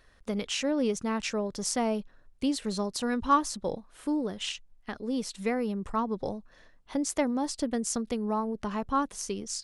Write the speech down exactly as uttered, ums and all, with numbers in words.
then it surely is natural to say, these results are impossible, foolish, at least very improbable. Hence there must have been something wrong with the hypotheses.